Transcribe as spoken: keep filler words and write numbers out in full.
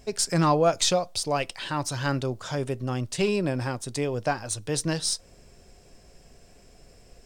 In our workshops, like how to handle covid nineteen and how to deal with that as a business.